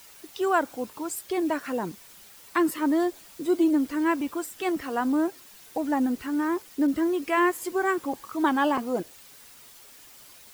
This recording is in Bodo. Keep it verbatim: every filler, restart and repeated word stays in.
किउ आर क'डखौ स्केन दाखालाम। आं सानो जुदि नोंथाङा बेखौ स्केन खालामो, अब्ला नोंथाङा नोंथांनि गासिबो रांखौ खोमाना लागोन।